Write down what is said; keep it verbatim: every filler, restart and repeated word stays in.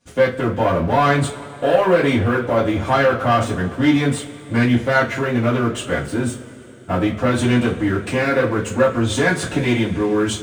affect their bottom lines, already hurt by the higher cost of ingredients, manufacturing, and other expenses. Uh, the president of Beer Canada represents Canadian brewers